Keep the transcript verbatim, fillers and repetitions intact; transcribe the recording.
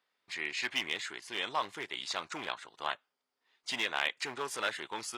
只是避免水资源浪费的一项重要手段。近年来，郑州自来水公司